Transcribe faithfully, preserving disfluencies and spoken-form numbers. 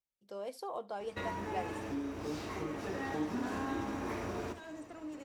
y todo eso, o todavía estás en planes?